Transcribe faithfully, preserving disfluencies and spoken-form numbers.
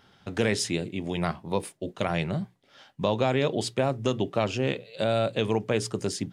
агресия и война в Украйна, България успя да докаже е, европейската си